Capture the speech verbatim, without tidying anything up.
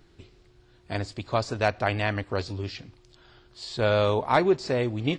And it's because of that dynamic resolution. So I would say we need